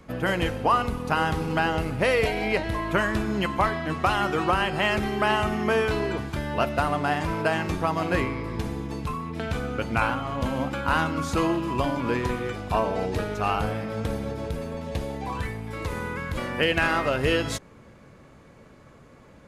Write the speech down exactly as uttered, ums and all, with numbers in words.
Turn it one time round, hey, turn your partner by the right hand round, move left Alamand and promenade. But now I'm so lonely all the time. Hey, now the head's